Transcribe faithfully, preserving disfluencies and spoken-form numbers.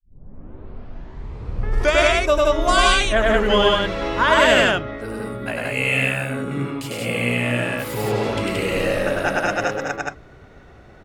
Thank the light, everyone! I am the man who can't forget.